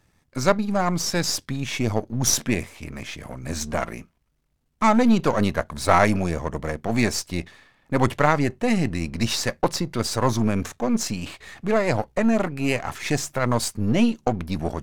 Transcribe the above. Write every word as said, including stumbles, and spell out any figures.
Zabývám se spíš jeho úspěchy než jeho nezdary. A není to ani tak v zájmu jeho dobré pověsti, neboť právě tehdy, když se ocitl s rozumem v koncích, byla jeho energie a všestrannost nejobdivuhodnější.